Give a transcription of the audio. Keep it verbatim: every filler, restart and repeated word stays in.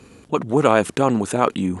What would I have done without you?